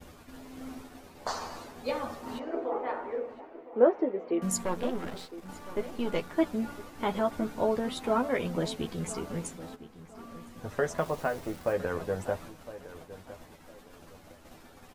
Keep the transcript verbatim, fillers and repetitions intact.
Yeah, beautiful, yeah, beautiful. Most of the students spoke English. The few that couldn't had help from older, stronger English-speaking students. The first couple times we played there, there was definitely